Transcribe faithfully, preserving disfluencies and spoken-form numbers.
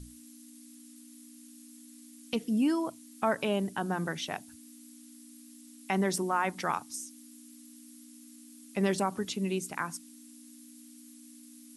If you are in a membership and there's live drops and there's opportunities to ask